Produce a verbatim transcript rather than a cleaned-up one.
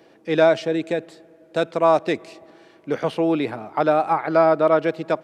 إلى شركة تتراتك لحصولها على أعلى درجة تقدير